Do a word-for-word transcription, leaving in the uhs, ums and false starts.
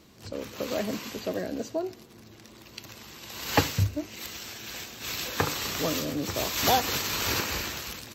So we'll go ahead and put this over here on this one. One of them is off back.